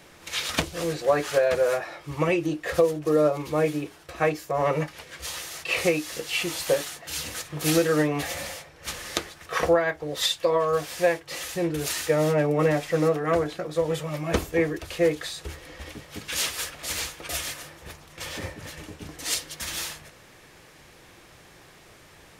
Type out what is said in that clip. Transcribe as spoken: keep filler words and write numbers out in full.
I always like that uh, Mighty Cobra, Mighty Python cake that shoots that glittering crackle star effect into the sky one after another. I always, that was always one of my favorite cakes.